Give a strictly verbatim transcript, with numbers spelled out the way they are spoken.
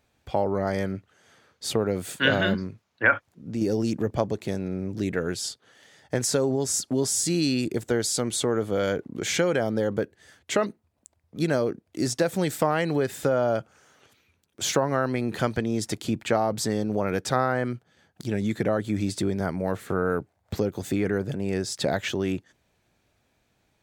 Paul Ryan, sort of mm-hmm. um, yeah. the elite Republican leaders. And so we'll we'll see if there's some sort of a showdown there. But Trump, you know, is definitely fine with uh, strong-arming companies to keep jobs in one at a time. You know, you could argue he's doing that more for political theater than he is to actually